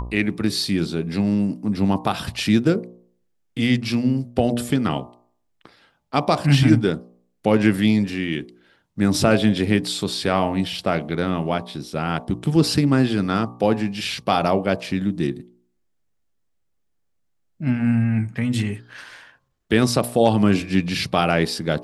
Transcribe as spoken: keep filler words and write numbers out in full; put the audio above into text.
ele precisa de, um, de uma partida e de um ponto final. A partida uhum. pode vir de mensagem de rede social, Instagram, WhatsApp, o que você imaginar pode disparar o gatilho dele. Hum, entendi. Pensa formas de disparar esse gatilho.